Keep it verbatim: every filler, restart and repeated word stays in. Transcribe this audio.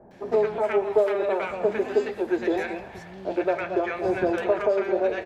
The ball travels well about fifty-six position, and the left jump also cross over the next